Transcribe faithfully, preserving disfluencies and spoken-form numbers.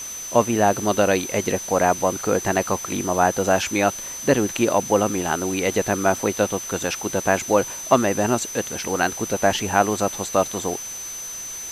A világ madarai egyre korábban költenek a klímaváltozás miatt, derült ki abból a Milánói Egyetemmel folytatott közös kutatásból, amelyben az Eötvös Loránd kutatási hálózathoz tartozó